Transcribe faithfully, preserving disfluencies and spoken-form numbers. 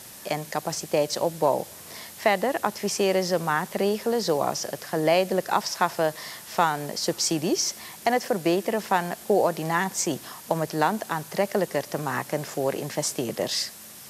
en capaciteitsopbouw. Verder adviseren ze maatregelen zoals het geleidelijk afschaffen van subsidies en het verbeteren van coördinatie om het land aantrekkelijker te maken voor investeerders.